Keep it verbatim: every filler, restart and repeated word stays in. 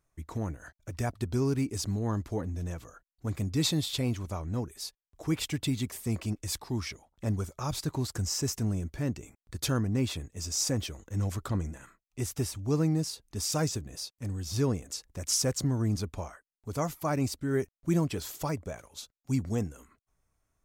Corner. Adaptability is more important than ever. When conditions change without notice, quick strategic thinking is crucial. And with obstacles consistently impending, determination is essential in overcoming them. It's this willingness, decisiveness, and resilience that sets Marines apart. With our fighting spirit, we don't just fight battles, we win them.